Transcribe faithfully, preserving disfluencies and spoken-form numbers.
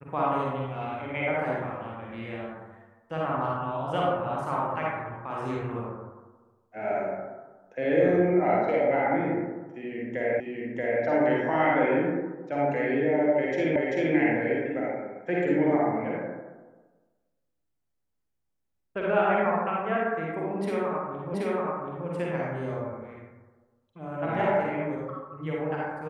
Khoa được nhưng mà em nghe các thầy bảo là bởi vì ờ, rất là mặt nó rộng và sau tách thành khoa riêng luôn. À, thế ở chỗ bạn ấy thì cái thì cái trong cái khoa đấy, trong cái cái chuyên cái chuyên ngành đấy thì bạn thích cái môn học nào nhất? Thực ra em học năm nhất thì cũng chưa học cũng chưa học những môn chuyên ngành nhiều. Ờ, năm nhất thì em được nhiều môn nặng cơ,